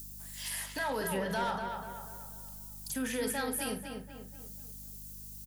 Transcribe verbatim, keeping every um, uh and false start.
那我觉得就是像自己